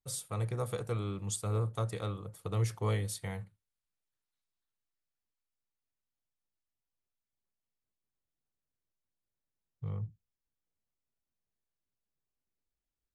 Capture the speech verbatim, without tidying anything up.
بس فأنا كده فئة المستهدفة بتاعتي قلت، فده مش كويس يعني. مم.